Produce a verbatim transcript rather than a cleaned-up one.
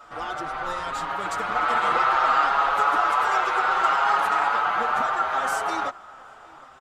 Rodgers play action fakes down. Look at it.